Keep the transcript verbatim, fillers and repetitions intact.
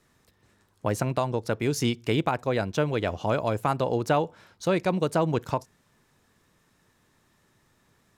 衛生當局就表示，幾百個人將會由海外返到澳洲，所以今個週末確